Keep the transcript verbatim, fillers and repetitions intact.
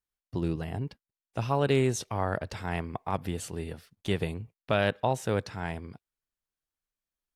Blueland. The holidays are a time, obviously, of giving, but also a time